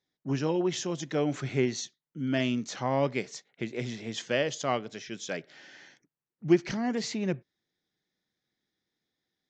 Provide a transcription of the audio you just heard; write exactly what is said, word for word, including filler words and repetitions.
was always sort of going for his main target, his his, his first target, I should say. We've kind of seen a